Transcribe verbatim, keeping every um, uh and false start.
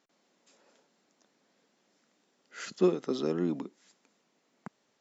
что это за рыбы